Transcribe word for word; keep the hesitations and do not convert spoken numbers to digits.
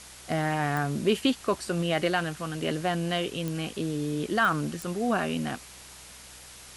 Eh, vi fick också meddelanden från en del vänner inne i land som bor här inne.